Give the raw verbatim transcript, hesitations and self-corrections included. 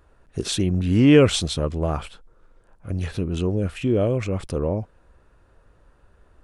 It seemed years since I'd laughed, and yet it was only a few hours after all.